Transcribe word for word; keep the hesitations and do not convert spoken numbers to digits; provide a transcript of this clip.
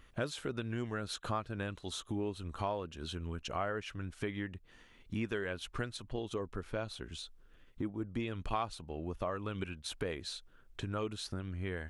As for the numerous continental schools and colleges in which Irishmen figured either as principals or professors, it would be impossible with our limited space to notice them here.